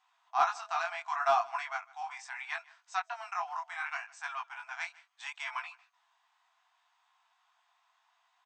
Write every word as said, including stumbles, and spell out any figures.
அரசு தலைமை கொறடா முனைவர் கோவி செழியன், சட்டமன்ற உறுப்பினர்கள் செல்வ பெருந்தகை, ஜி கே மணி,